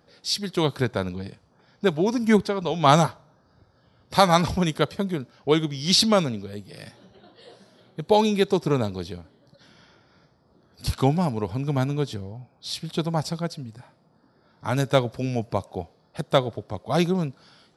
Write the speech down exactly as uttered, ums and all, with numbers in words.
십일 조가 그랬다는 거예요. 근데 모든 교육자가 너무 많아. 다 나눠보니까 평균 월급이 이십만 원인 거야, 이게. 뻥인 게 또 드러난 거죠. 기꺼운 마음으로 헌금하는 거죠. 십일 조도 마찬가지입니다. 안 했다고 복 못 받고, 했다고 복 받고. 아이, 그러면